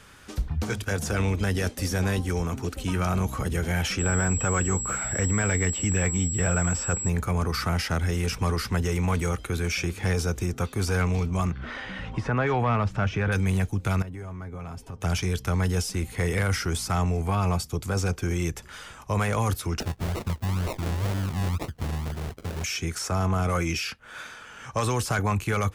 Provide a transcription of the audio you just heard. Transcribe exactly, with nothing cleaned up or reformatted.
öt perccel múlt negyed tizenegy, jó napot kívánok, Agyagási Levente vagyok. Egy meleg, egy hideg, így jellemezhetnénk a Marosvásárhelyi és Maros megyei magyar közösség helyzetét a közelmúltban, hiszen a jó választási eredmények után egy olyan megaláztatás érte a megyeszékhely első számú választott vezetőjét, amely arcul közösség számára is. Az országban kialakult